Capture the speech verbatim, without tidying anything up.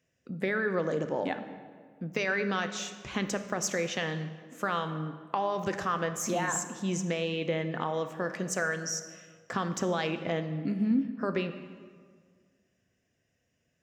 Very relatable. Yeah. Very much pent up frustration from all of the comments he's, yeah. he's made, and all of her concerns come to light, and mm-hmm. her being